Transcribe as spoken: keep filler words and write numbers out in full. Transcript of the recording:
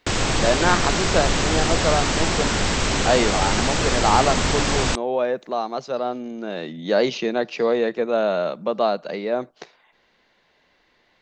لانها حاسسها ان هي مثلا ممكن. ايوه يعني ممكن العالم كله ان هو يطلع مثلا يعيش هناك شويه كده بضعه ايام.